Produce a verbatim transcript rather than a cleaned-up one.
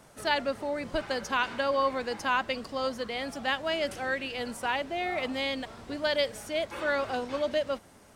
Before we put the top dough over the top and close it in, so that way it's already inside there, and then we let it sit for a, a little bit before